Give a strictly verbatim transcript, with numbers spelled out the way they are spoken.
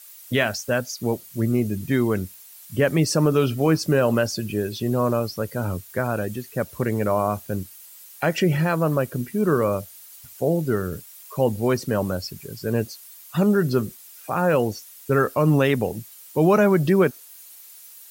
yes, that's what we need to do. And get me some of those voicemail messages, you know? And I was like, oh God, I just kept putting it off. And I actually have on my computer a folder called voicemail messages, and it's hundreds of files that are unlabeled. But what I would do it,